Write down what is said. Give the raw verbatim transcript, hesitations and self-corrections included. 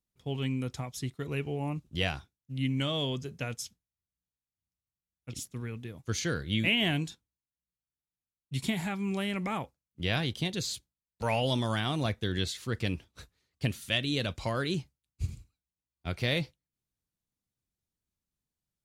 holding the top secret label on. Yeah. You know that that's, that's the real deal. For sure. You And you can't have them laying about. Yeah, you can't just sprawl them around like they're just freaking confetti at a party. Okay?